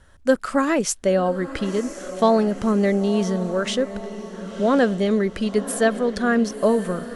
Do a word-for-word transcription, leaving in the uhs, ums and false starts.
"The Christ," they all repeated, falling upon their knees in worship. One of them repeated several times over,